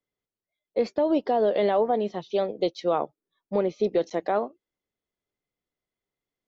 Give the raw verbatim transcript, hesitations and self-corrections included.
Está ubicado en la urbanización de Chuao, Municipio Chacao.